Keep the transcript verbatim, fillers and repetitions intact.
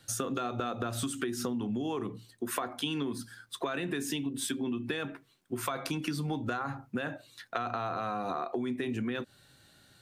da, da, da suspeição do Moro, o Fachin nos, nos quarenta e cinco do segundo tempo, o Fachin quis mudar, né, a, a, a, o entendimento